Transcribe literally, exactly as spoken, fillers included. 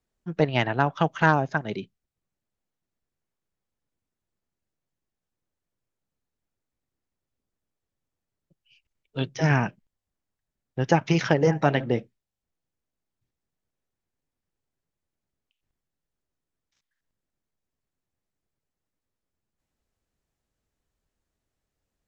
มันเป็นไงนะเล่าคร่าวๆให้ฟังหน่อยดิรู้จักรู้จักพี่เคยเล่นตอนเด็ก